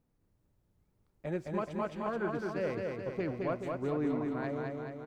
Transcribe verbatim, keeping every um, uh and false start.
And it's and much, it's much harder, harder to say, say okay, what's, what's really my